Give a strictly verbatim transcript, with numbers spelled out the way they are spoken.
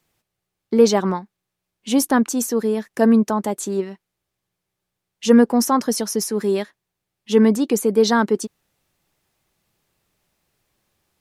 Légèrement. Juste un petit sourire, comme une tentative. Je me concentre sur ce sourire. Je me dis que c'est déjà un petit...